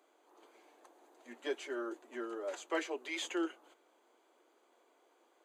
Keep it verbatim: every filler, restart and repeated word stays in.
You'd get your, your uh, special de-ster